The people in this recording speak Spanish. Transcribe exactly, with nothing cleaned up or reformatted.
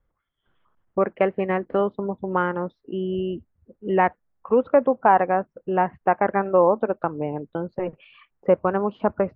porque al final todos somos humanos y la cruz que tú cargas la está cargando otro también. Entonces se pone mucha presión